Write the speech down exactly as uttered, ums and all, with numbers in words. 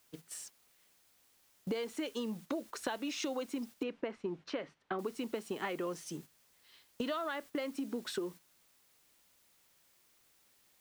Dem say in book sabi show wetin dey person chest and wetin person eye don see. E don write plenty books o.